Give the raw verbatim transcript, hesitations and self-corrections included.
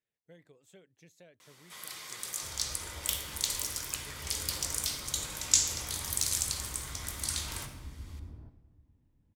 Very cool. So just uh, to recap.